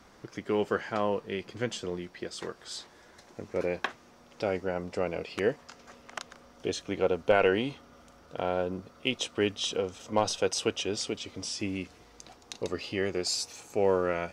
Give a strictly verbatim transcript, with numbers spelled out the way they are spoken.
quickly go over how a conventional U P S works. I've got a diagram drawn out here. Basically got a battery, uh, an H bridge of MOSFET switches, which you can see over here. There's four uh,